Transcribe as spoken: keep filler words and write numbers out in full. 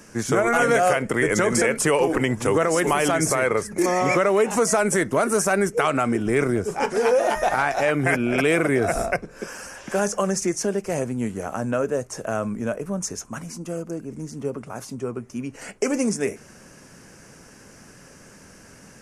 So no, no, no, the country, the and then that's your opening joke. You gotta wait Smiley for Cyrus. You gotta wait for sunset. Once the sun is down, I'm hilarious. I am hilarious. Guys, honestly, it's so lucky having you here. I know that, um, you know, everyone says money's in Joburg, everything's in Joburg, life's in Joburg, T V, everything's there.